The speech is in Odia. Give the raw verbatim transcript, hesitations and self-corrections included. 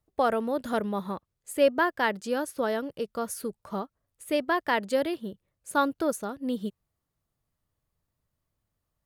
ପରମୋ ଧର୍ମଃ, ସେବାକାର୍ଯ୍ୟ ସ୍ୱୟଂ ଏକ ସୁଖ, ସେବାକାର୍ଯ୍ୟରେ ହିଁ ସନ୍ତୋଷ ନିହିତ ।